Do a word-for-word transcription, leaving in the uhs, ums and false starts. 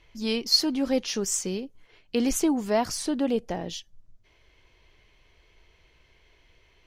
ceux du rez-de-chaussée et laisser ouverts ceux de l'étage.